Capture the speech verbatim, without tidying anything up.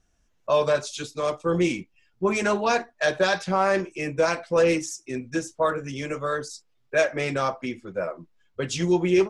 oh, that's just not for me. Well, you know what? At that time, in that place, in this part of the universe, that may not be for them. But you will be able